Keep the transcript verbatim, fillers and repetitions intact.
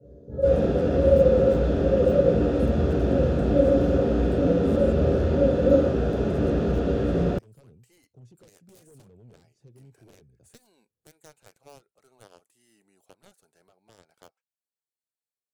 ซึ่งเป็นการถ่ายทอดเรื่องราวที่มีความน่าสนใจมากๆนะครับ